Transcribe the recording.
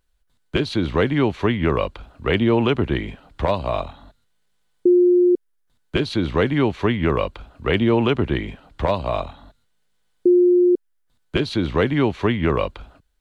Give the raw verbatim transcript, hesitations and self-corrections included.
This is Radio Free Europe, Radio Liberty, Praha. This is Radio Free Europe, Radio Liberty, Praha. This is Radio Free Europe,